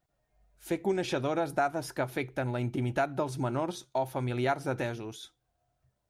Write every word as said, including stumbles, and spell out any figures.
Fer coneixedores dades que afecten la intimitat dels menors o familiars atesos.